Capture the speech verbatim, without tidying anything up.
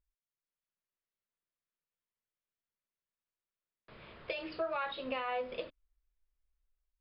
Thanks for watching, guys. If